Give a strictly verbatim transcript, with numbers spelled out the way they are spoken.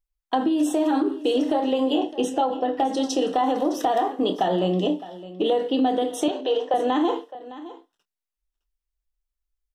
अभी इसे हम पील कर लेंगे। इसका ऊपर का जो छिलका है वो सारा निकाल लेंगे। पीलर की मदद से पील करना है।